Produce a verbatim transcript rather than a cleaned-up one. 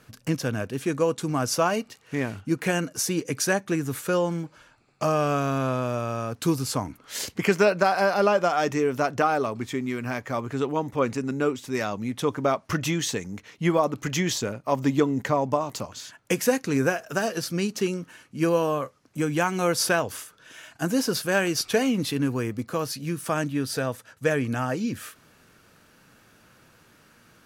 Internet. If you go to my site, yeah. you can see exactly the film uh, to the song. Because that, that, I like that idea of that dialogue between you and Herr, because at one point in the notes to the album, you talk about producing. You are the producer of the young Karl Bartos. Exactly. That that is meeting your your younger self. And this is very strange in a way, because you find yourself very naive.